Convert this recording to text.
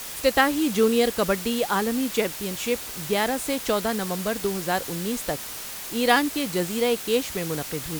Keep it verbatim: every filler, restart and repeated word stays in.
इफ्तिताही junior kabaddi आलमी championship ग्यारह से चौदह नवंबर दो हज़ार उन्नीस तक ईरान के जज़ीरा ए केश में मुनक़्क़िद हुई।